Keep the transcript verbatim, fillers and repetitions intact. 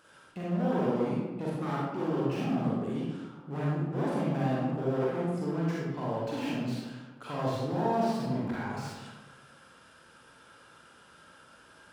immorally, if not illegitimately, when wealthy men or influential politicians cause laws to be passed